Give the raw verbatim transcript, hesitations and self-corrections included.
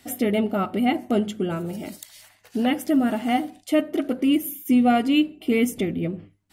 Stadium कहाँ पे है, पंचकुला में है। नेक्स्ट हमारा है छत्रपति शिवाजी खेल स्टेडियम।